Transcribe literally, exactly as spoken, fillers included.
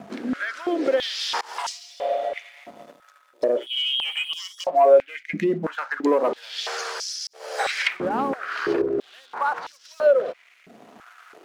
Legumbre. Como de este tipo esa circuló rápido. Cuidado. Espacio cuadro.